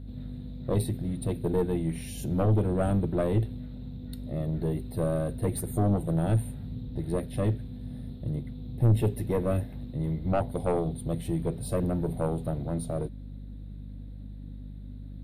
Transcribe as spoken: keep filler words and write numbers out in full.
Basically, you take the leather, you mold it around the blade, and it uh, takes the form of the knife, the exact shape, and you pinch it together and you mark the holes. Make sure you've got the same number of holes down one side of